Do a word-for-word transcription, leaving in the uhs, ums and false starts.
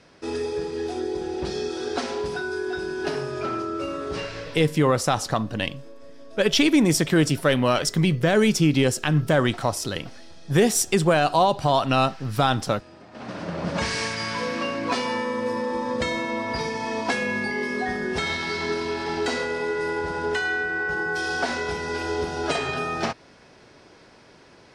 if you're a SaaS company. But achieving these security frameworks can be very tedious and very costly. This is where our partner, Vanta.